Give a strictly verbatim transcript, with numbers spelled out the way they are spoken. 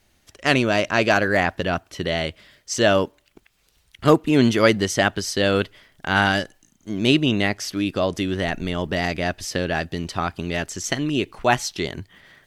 Anyway, I gotta wrap it up today. So, hope you enjoyed this episode. Uh, maybe next week I'll do that mailbag episode I've been talking about. So send me a question